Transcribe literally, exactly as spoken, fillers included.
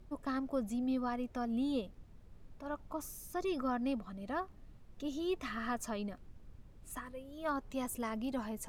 यो कामको जिम्मेवारी त लिएँ, तर कसरी गर्ने भनेर केही थाहा छैन। साह्रै अत्यास लागिरहेछ।